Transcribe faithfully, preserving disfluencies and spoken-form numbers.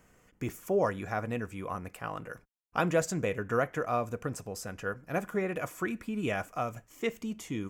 before you have an interview on the calendar. I'm Justin Bader, director of the Principal Center, and I've created a free P D F of fifty-two